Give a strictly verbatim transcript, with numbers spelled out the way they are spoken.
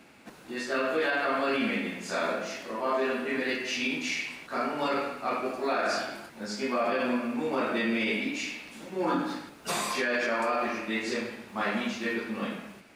Este al doilea ca mărime din țară și probabil în primele cinci ca număr al populației. În schimb, avem un număr de medici mult ceea ce au alte județe mai mici decât noi.